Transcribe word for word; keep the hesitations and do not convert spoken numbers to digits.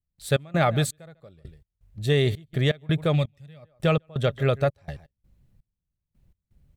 ସେମାନେ ଆବିଷ୍କାର କଲେ ଯେ ଏହି କ୍ରିୟାଗୁଡ଼ିକ ମଧ୍ୟରେ ଅତ୍ୟଳ୍ପ ଜଟିଳତା ଥାଏ।